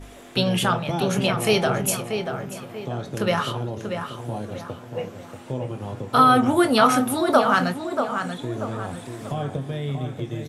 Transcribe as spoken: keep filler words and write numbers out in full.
冰上面都是免费的，而且特别好，特别好。呃，如果你要是租的话呢，租的话呢，租的话呢。